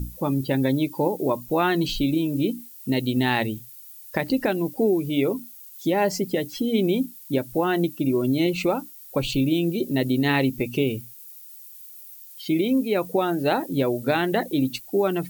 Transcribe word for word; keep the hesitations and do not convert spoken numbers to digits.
kwa mchanganyiko wa pwani, shilingi na dinari. Katika nukuu hiyo, kiasi cha chini ya pwani kilionyeshwa kwa shilingi na dinari pekee. Shilingi ya kwanza ya Uganda ilichukua nafasi